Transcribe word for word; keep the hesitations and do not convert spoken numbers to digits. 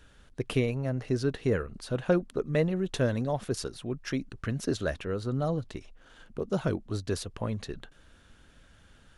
The king and his adherents had hoped that many returning officers would treat the prince's letter as a nullity, but the hope was disappointed.